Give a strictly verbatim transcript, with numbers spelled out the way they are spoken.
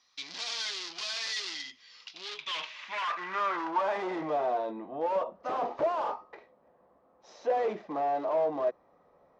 No way! What the fuck? No way, man! What the fuck? Safe, man. Oh my...